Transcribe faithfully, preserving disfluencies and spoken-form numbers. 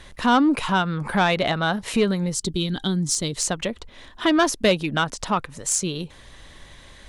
"Come, come," cried Emma, feeling this to be an unsafe subject. "I must beg you not to talk of the sea."